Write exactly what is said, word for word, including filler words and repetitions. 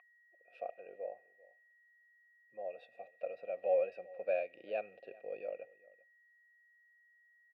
fan det nu var, manusförfattare och sådär, var liksom på väg igen typ att göra det.